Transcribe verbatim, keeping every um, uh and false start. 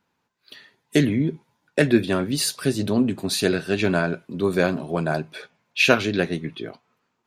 Élue, elle devient vice-présidente du conseil régional d'Auvergne-Rhône-Alpes, chargée de l'agriculture.